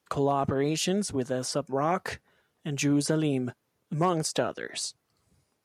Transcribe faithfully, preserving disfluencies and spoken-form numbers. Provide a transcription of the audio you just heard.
Collaborations with Aesop Rock and Jerusalem, amongst others.